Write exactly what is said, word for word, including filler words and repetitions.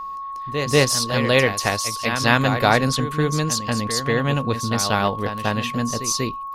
This, this and later, and later tests examine guidance improvements and experiment with missile replenishment at sea.